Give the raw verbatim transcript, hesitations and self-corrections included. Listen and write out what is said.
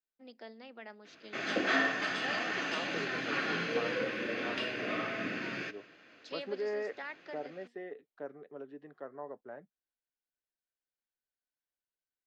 निकलना ही बड़ा मुश्किल हो जाता है। मैं वैसे काम तो नहीं कर सकता क्योंकि पाँच बजे से आठ बजे तक समझ लो। छह बस मुझे बजे से स्टार्ट कर करने देते हैं। से करने मतलब जिस दिन करना होगा प्लान